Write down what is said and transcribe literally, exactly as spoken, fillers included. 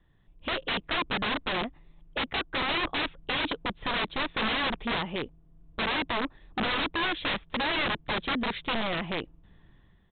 हे एकल पदार्पण एका कम ऑफ एज उत्सवाच्या समानार्थी आहे, परंतु मूलतः शास्त्रीय नृत्याच्या दृष्टीने आहे.